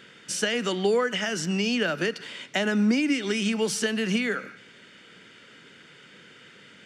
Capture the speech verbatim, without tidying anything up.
Say the Lord has need of it, and immediately he will send it here.